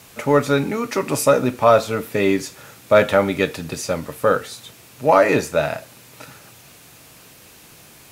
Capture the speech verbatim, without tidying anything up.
towards a neutral to slightly positive phase by the time we get to December first. Why is that?